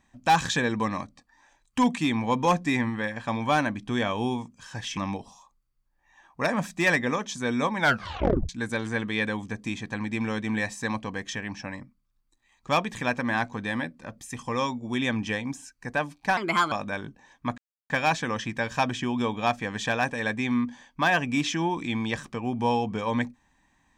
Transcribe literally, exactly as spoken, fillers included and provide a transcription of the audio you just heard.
תח של אלבונות. טוקים, רובוטים, וכמובן הביטוי האהוב, חשיב נמוך. אולי מפתיע לגלות שזה לא מנהג לזלזל בידע עובדתי שתלמידים לא יודעים ליישם אותו בהקשרים שונים. כבר בתחילת המאה הקודמת, הפסיכולוג וויליאם ג'יימס כתב כאן בהרווארד על מכרה שלו שהתארחה בשיעור גיאוגרפיה ושאלה את הילדים מה ירגישו אם יחפרו בור בעומק